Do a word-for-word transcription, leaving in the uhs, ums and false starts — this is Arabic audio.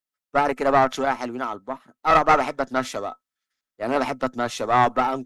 بعد كده بقعد شويه حلوين على البحر، اروح بقى بحب اتمشى بقى، يعني انا بحب اتمشى بقى، اقعد بقى